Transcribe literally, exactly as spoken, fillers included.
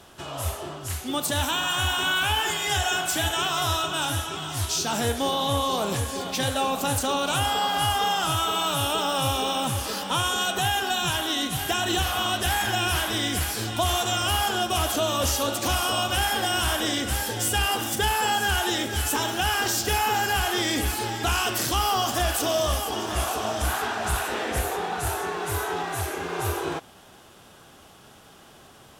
متحیرم چنانم شه مول کلافت آرم عادل علی دریا عادل علی قرآن با تو شد کامل علی صفتر علی سرلشکر علی بدخواه تو